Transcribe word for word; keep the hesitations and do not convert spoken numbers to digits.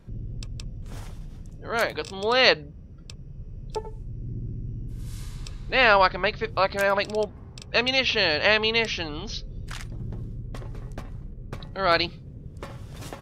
Alright, got some lead. Now I can make I can now make more ammunition, ammunitions. Alrighty.